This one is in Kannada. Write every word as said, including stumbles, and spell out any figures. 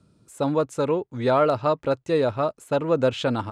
ಸಂವತ್ಸರೋ ವ್ಯಾಳಃ ಪ್ರತ್ಯಯಃ ಸರ್ವದರ್ಶನಃ।